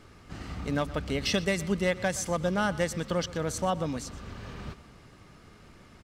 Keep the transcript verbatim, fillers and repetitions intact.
І навпаки, якщо десь буде якась слабина, десь ми трошки розслабимось,